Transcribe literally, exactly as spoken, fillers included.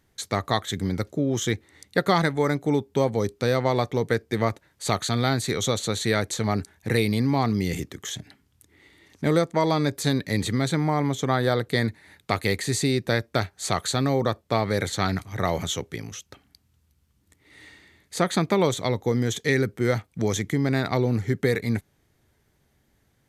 sata kaksikymmentäkuusi ja kahden vuoden kuluttua voittajavallat lopettivat Saksan länsiosassa sijaitsevan Reinin maan miehityksen. Ne olivat vallanneet sen ensimmäisen maailmansodan jälkeen takeeksi siitä, että Saksa noudattaa Versailles rauhansopimusta. Saksan talous alkoi myös elpyä vuosikymmenen alun hyperinflaation